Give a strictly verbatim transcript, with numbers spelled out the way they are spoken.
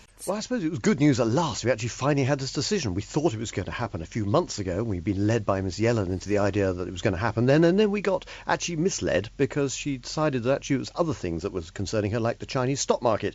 Well, I suppose it was good news at last. We actually finally had this decision. We thought it was going to happen a few months ago. We'd been led by Miss Yellen into the idea that it was going to happen then, and then we got actually misled because she decided that actually it was other things that was concerning her, like the Chinese stock market.